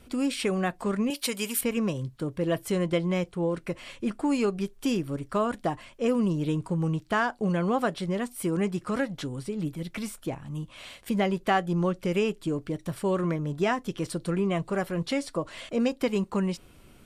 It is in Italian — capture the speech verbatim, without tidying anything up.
costituisce una cornice di riferimento per l'azione del network, il cui obiettivo, ricorda, è unire in comunità una nuova generazione di coraggiosi leader cristiani. Finalità di molte reti o piattaforme mediatiche, sottolinea ancora Francesco, è mettere in connessione